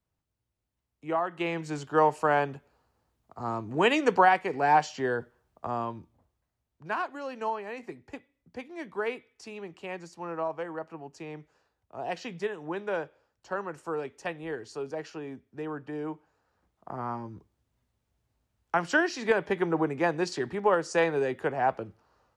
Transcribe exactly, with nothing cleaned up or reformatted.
Yard Games' girlfriend, um, winning the bracket last year, um, not really knowing anything. Pick, picking a great team in Kansas to win it all, very reputable team. Uh, actually didn't win the tournament for like ten years, so it's actually, they were due. Um, I'm sure she's going to pick them to win again this year. People are saying that it could happen.